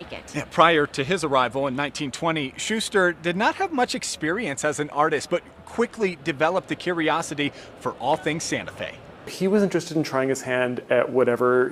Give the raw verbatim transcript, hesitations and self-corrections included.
Yeah, prior to his arrival in nineteen twenty, Schuster did not have much experience as an artist, but quickly developed a curiosity for all things Santa Fe. He was interested in trying his hand at whatever